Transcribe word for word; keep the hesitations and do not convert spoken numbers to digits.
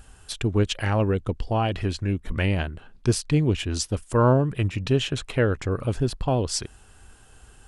to which Alaric applied his new command distinguishes the firm and judicious character of his policy.